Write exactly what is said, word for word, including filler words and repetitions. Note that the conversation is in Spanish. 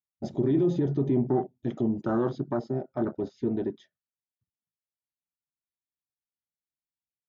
Transcurrido cierto tiempo, el conmutador se pasa a la posición derecha.